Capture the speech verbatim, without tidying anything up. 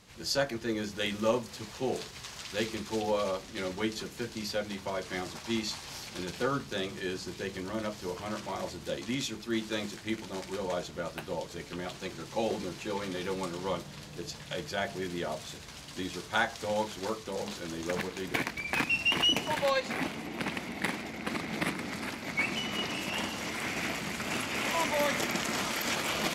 The second thing is they love to pull. They can pull, uh, you know, weights of fifty, seventy-five pounds apiece. And the third thing is that they can run up to one hundred miles a day. These are three things that people don't realize about the dogs. They come out and think they're cold and they're chilly and they don't want to run. It's exactly the opposite. These are pack dogs, work dogs, and they love what they do. Come on, boys. Come on, boys.